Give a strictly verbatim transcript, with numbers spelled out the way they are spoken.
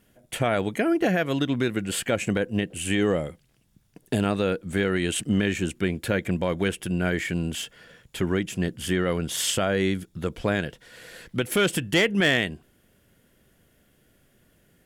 tail. We're going to have a little bit of a discussion about net zero and other various measures being taken by Western nations to reach net zero and save the planet. But first, a dead man.